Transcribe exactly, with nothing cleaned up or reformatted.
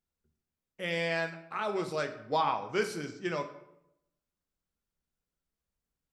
And I was like, wow, this is, you know,